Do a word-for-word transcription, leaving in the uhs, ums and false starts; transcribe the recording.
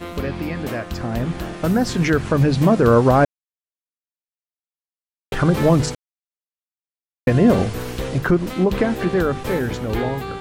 But at the end of that time, a messenger from his mother arrived at once and ill, and could look after their affairs no longer.